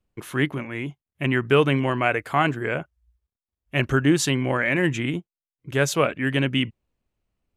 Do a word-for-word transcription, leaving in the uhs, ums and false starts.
frequently and you're building more mitochondria and producing more energy, guess what? You're going to be